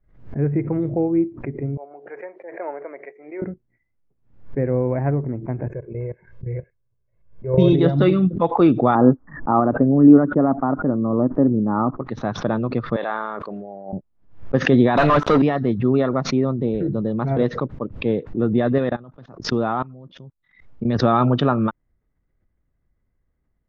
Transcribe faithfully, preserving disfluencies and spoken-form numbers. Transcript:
Eso sí es como un hobby que tengo muy presente. En este momento me quedé sin libros, pero es algo que me encanta hacer, leer, leer. Yo, Sí, yo digamos, estoy un poco igual. Ahora tengo un libro aquí a la par, pero no lo he terminado porque estaba esperando que fuera como, pues que llegaran ¿no? estos días de lluvia, algo así, donde, donde es más claro, fresco, porque los días de verano pues sudaba mucho y me sudaban mucho las manos.